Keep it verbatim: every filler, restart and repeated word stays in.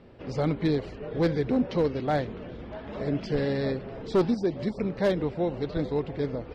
ZANU P F when they don't toe the line. And uh, so this is a different kind of war veterans altogether.